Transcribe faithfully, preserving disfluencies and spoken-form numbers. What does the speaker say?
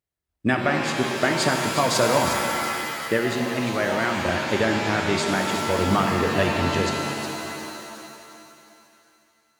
Now banks, banks have to pass that on. There isn't any way around that. They don't have this magic pot of money that they can just